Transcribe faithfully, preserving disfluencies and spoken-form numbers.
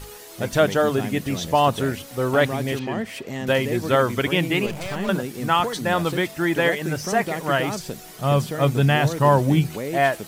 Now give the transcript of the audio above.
a touch early to get these sponsors the recognition Marsh, they deserve. But again, Denny Hamlin knocks down the victory there in the second race of, of the NASCAR week at